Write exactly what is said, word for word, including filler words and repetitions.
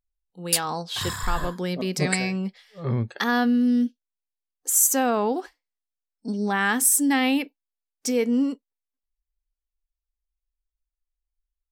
we all should probably be doing. Okay. Okay. Um, so last night didn't